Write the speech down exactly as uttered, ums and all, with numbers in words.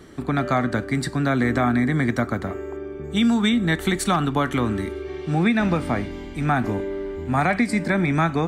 అనుకున్న కారు దక్కించుకుందా లేదా అనేది మిగతా కథ. ఈ మూవీ నెట్ఫ్లిక్స్లో అందుబాటులో ఉంది. Movie number five, Imago. Marathi చిత్రం ఇమాగో